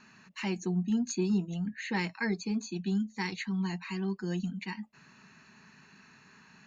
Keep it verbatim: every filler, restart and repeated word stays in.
派总兵秦以明率二千骑兵在城外牌楼阁应战。